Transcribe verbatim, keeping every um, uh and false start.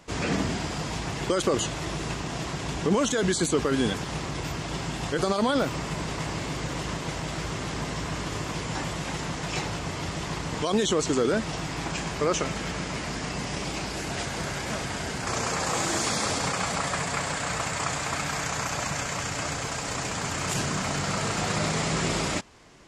Товарищ Павлович, вы можете объяснить свое поведение? Это нормально? Вам нечего сказать, да? Хорошо.